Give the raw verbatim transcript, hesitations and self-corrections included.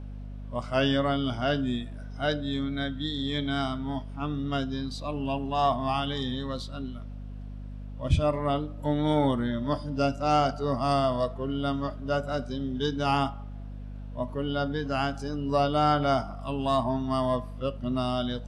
وخير الهدي هدي نبينا محمد صلى الله عليه وسلم، وشر الأمور محدثاتها، وكل محدثة بدعة، وكل بدعة ضلالة. اللهم وفقنا لطاعتك